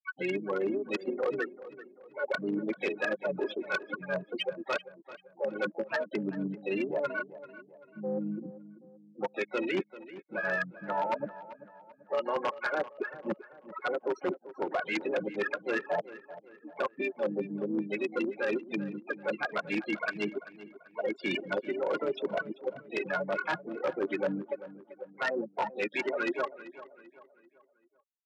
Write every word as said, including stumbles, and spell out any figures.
thì mới mới chuyển đổi được, và bạn đi mới kể ra toàn bộ sự thật là sự thật vậy. Còn lần thứ hai thì mình nhìn thấy một cái clip mà nó nó nó nó khá là khá là toxic của bạn ấy, tức là một người khác rơi khác. Sau khi mà mình mình nhìn thấy cái clip đấy thì mình cần cẩn thận bạn ấy thì bạn ấy bạn ấy chỉ nói xin lỗi thôi, chứ bạn ấy không thể nào nói khác nữa, bởi vì là mình sai một cái video đấy rồi.